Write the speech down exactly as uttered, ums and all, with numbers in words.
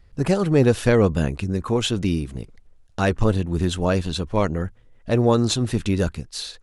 The Count made a faro bank in the course of the evening. I punted with his wife as a partner, and won some fifty ducats.